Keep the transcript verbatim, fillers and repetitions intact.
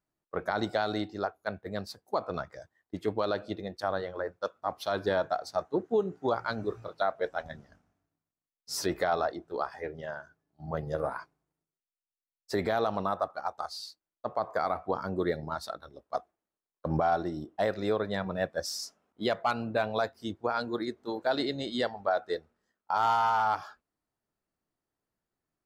Berkali-kali dilakukan dengan sekuat tenaga, dicoba lagi dengan cara yang lain, tetap saja tak satu pun buah anggur tercapai tangannya. Serigala itu akhirnya menyerah. Serigala menatap ke atas, tepat ke arah buah anggur yang masak dan lebat. Kembali air liurnya menetes. Ia pandang lagi buah anggur itu. Kali ini ia membatin, ah,